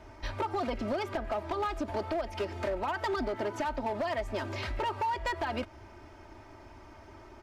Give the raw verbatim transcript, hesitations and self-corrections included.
Проходить виставка в Палаці Потоцьких. Триватиме до тридцятого вересня. Приходьте та від...